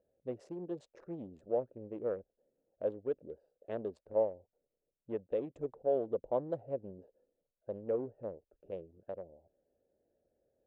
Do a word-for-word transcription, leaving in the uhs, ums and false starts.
They seemed as trees walking the earth, as witless and as tall, yet they took hold upon the heavens, and no help came at all.